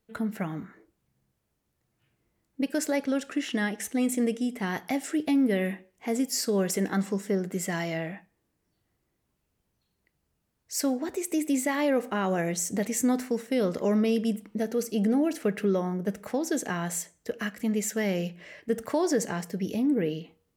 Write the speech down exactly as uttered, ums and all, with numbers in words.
come from. Because like Lord Krishna explains in the Gita, every anger has its source in unfulfilled desire. So what is this desire of ours that is not fulfilled, or maybe that was ignored for too long, that causes us to act in this way, that causes us to be angry?